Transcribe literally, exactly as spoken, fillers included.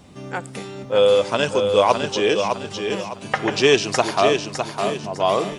اوكي. آه حناخد عظم الدجاج والدجاج مسحب مع بعض